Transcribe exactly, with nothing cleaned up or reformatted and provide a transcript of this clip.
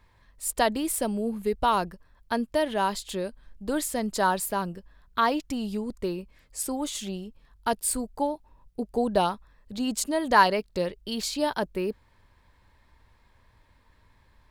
study ਸਮੂਹ ਵਿਭਾਗ, ਅੰਤਰਰਾਸ਼ਟਰੀ ਦੂਰਸੰਚਾਰ ਸੰਘ ਆਈ ਟੀ ਯੂ ਤੇ Sushri Atsuko Okuda, regional director, Asia ਅਤੇ